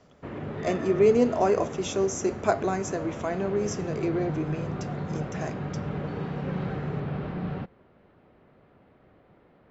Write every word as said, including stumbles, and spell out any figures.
An Iranian oil official said pipelines and refineries in the area remained intact